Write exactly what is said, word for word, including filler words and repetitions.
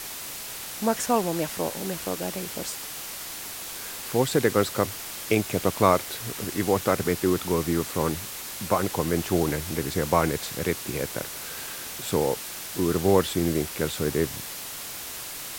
Max Holm, om jag, om jag frågar dig först. För oss är det ganska enkelt och klart. I vårt arbete utgår vi ju från barnkonventionen, det vill säga barnets rättigheter. Så ur vår synvinkel så är det